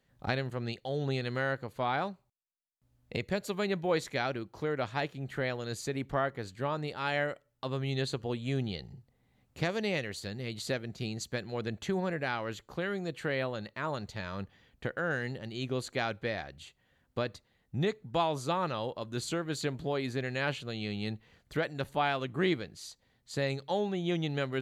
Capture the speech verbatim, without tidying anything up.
Item from the Only in America file. A Pennsylvania Boy Scout who cleared a hiking trail in a city park has drawn the ire of a municipal union. Kevin Anderson, age seventeen, spent more than two hundred hours clearing the trail in Allentown to earn an Eagle Scout badge. But Nick Balzano of the Service Employees International Union threatened to file a grievance, saying only union members